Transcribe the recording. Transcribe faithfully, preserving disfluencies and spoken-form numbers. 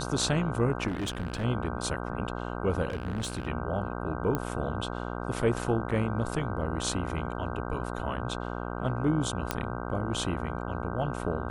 the same virtue is contained in the sacrament, whether administered in one or both forms, the faithful gain nothing by receiving under both kinds, and lose nothing by receiving under one form.